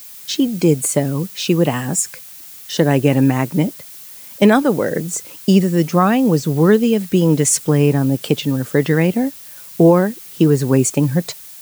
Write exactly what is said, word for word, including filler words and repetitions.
she did so, she would ask, "Should I get a magnet?" In other words, either the drawing was worthy of being displayed on the kitchen refrigerator, or he was wasting her time.